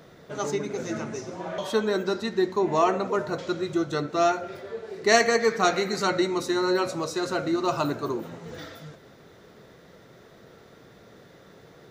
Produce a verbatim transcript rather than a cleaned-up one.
ਅਸੀਂ ਨਹੀਂ ਕਿਸੇ ਜਾਂਦੇ ਜੀ ਆਪਸ਼ਨ ਦੇ ਅੰਦਰ ਜੀ। ਦੇਖੋ ਵਾਰਡ ਨੰਬਰ ਅਠੱਤਰ ਦੀ ਜੋ ਜਨਤਾ ਕਹਿ ਕਹਿ ਕੇ ਥਾਕੀ ਕਿ ਸਾਡੀ ਮਸਲਿਆਂ ਦਾ ਜਾਂ ਸਮੱਸਿਆ ਸਾਡੀ ਉਹਦਾ ਹੱਲ ਕਰੋ।